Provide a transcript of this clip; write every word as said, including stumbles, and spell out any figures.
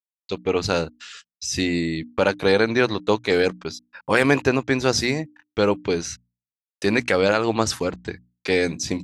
Pero, o sea, si para creer en Dios lo tengo que ver, pues obviamente no pienso así, pero pues tiene que haber algo más fuerte que en-